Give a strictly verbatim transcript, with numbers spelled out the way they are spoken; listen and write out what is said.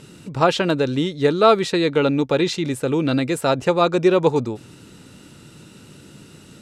ಭಾಷಣದಲ್ಲಿ ಎಲ್ಲಾ ವಿಷಯಗಳನ್ನು ಪರಿಶೀಲಿಸಲು ನನಗೆ ಸಾಧ್ಯವಾಗದಿರಬಹುದು.